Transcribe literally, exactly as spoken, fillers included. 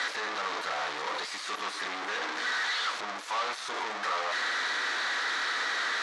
tenda notaio e si sottoscrive un falso contratto.